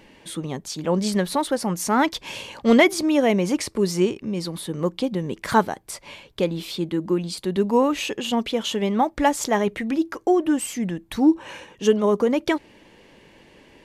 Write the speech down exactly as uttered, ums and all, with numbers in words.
souvient-il. En dix-neuf cent soixante-cinq, on admirait mes exposés, mais on se moquait de mes cravates. Qualifié de gaulliste de gauche, Jean-Pierre Chevènement place la République au-dessus de tout. Je ne me reconnais qu'un